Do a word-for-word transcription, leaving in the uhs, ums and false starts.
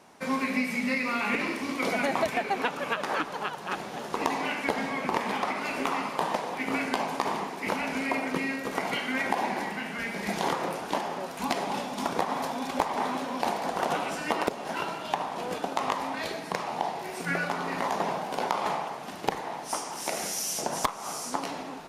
Vond ik dit idee maar heel goed begrijpen. Ik leg het, ik leg het even neer, ik leg het even neer, ik leg het even neer. Hop, hop, hop, hop, hop, hop, hop. Dames en heren, op het moment, ik speel het niet.